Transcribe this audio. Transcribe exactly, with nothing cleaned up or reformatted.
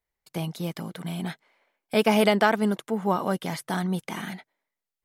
tein kietoutuneena, eikä heidän tarvinnut puhua oikeastaan mitään.